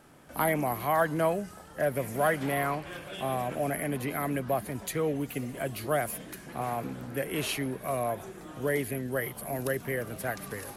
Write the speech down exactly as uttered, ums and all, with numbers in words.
I am a hard no as of right now uh, on an energy omnibus until we can address um, the issue of raising rates on ratepayers and taxpayers.